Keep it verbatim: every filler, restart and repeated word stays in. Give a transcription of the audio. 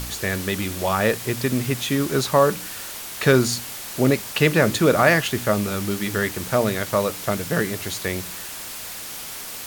understand maybe why it, it didn't hit you as hard, because when it came down to it, I actually found the movie very compelling. I found it, found it very interesting.